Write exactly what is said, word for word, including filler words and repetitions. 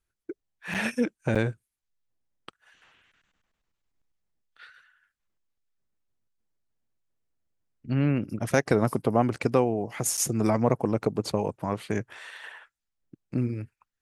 أيوة. امم أنا فاكر انا كنت بعمل كده وحاسس ان العمارة كلها كانت بتصوت، ما اعرفش ايه. امم